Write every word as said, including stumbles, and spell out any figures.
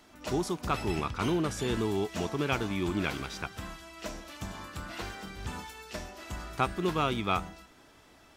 高速加工が可能な性能を求められるようになりました。タップの場合は